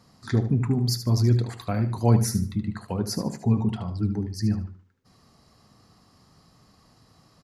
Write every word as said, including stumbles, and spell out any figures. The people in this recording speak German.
des Glockenturms basiert auf drei Kreuzen, die die Kreuze auf Golgotha symbolisieren.